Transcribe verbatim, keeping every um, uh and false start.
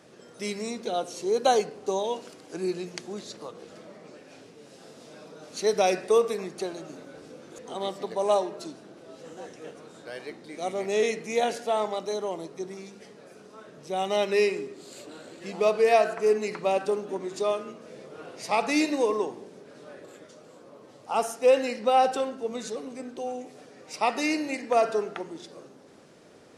তিনি তার সে দায়িত্ব রিলিঙ্কুইশ করেন, সে দায়িত্ব তিনি ছেড়ে দিন। আমার তো বলা উচিত, কারণ এই ইতিহাসটা আমাদের অনেকেরই জানা নেই, কিভাবে আজকে নির্বাচন কমিশন স্বাধীন হলো। আজকে নির্বাচন কমিশন কিন্তু স্বাধীন নির্বাচন কমিশন।